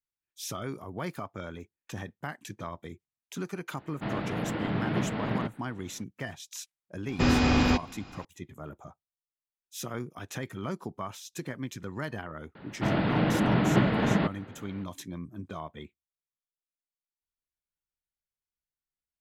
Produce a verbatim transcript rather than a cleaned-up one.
So I wake up early to head back to Derby to look at a couple of projects being managed by one of my recent guests, Elise, a party property developer. So I take a local bus to get me to the Red Arrow, which is a non-stop service running between Nottingham and Derby.